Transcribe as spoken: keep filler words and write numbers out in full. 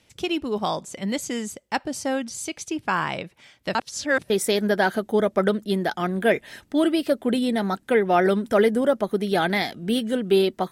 Kitty Buchholz, and this is episode sixty-five. The சேர்ந்ததாக கூறப்படும் இந்த ஆண்கள் பூர்வீக குடியின மக்கள் வாழும் தொலைதூர பகுதியான பீகிள் பே